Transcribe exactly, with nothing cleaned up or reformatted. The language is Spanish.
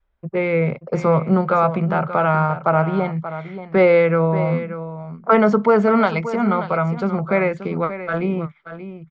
eh, eso nunca va a pintar para, para bien, pero bueno, eso puede ser una lección, ¿no? Para muchas mujeres que igual y